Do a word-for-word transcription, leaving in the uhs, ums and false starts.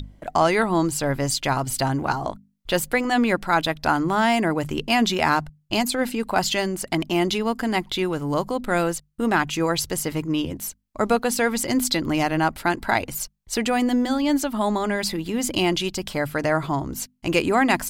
all your home service jobs done well. Just bring them your project online or with the Angie app, answer a few questions, and Angie will connect you with local pros who match your specific needs. Or book a service instantly at an upfront price. So join the millions of homeowners who use Angie to care for their homes and get your next